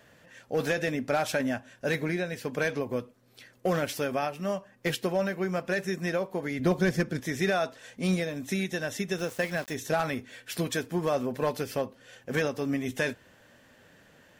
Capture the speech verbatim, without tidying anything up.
Odredeni prašanja regulirani su predlogот. Она што е важно е што во него има прецизни рокови и доколе се прецизираат ингеренциите на сите засегнати страни што учествуваат во процесот, велат од министерството.